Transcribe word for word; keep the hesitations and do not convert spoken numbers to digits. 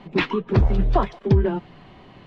Pretty pussy, fat full of